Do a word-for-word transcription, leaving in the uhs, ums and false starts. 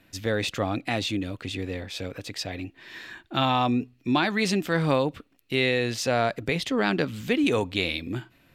is very strong, as you know, because you're there. So that's exciting. Um, my reason for hope is uh, based around a video game